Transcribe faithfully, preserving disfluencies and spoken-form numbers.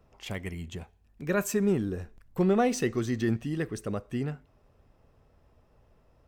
Faccia grigia. Grazie mille. Come mai sei così gentile questa mattina?